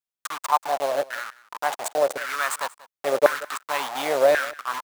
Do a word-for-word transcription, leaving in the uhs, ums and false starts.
top level professional sports in the U S that they were going to display year round on